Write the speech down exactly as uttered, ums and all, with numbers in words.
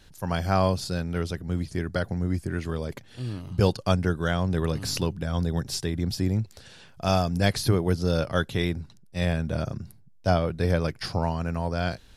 for my house, and there was like a movie theater back when movie theaters were like mm. built underground. They were like mm. sloped down. They weren't stadium seating. Um, next to it was the arcade, and um, that they had like Tron and all that.